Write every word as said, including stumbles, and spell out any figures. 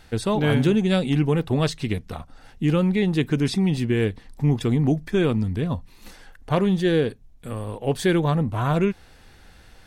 그래서 네. 완전히 그냥 일본에 동화시키겠다. 이런 게 이제 그들 식민 지배의 궁극적인 목표였는데요. 바로 이제 어, 없애려고 하는 말을